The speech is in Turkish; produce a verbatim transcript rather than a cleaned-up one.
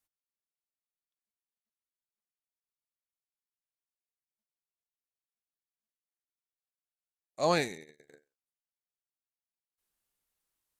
Ama